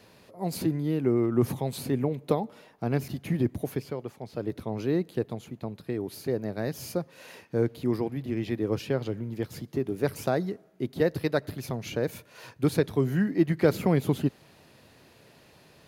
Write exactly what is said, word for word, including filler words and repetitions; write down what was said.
enseigné le, le français longtemps à l'Institut des professeurs de France à l'étranger, qui est ensuite entré au C N R S, euh, qui aujourd'hui dirigeait des recherches à l'Université de Versailles et qui est rédactrice en chef de cette revue Éducation et Société.